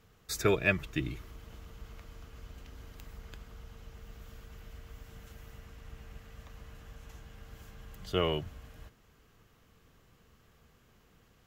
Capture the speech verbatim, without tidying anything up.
Still empty. So